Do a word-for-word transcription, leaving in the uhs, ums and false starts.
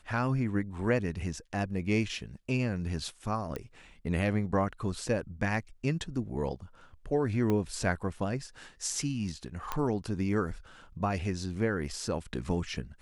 how he regretted his abnegation and his folly in having brought Cosette back into the world, poor hero of sacrifice, seized and hurled to the earth by his very self-devotion,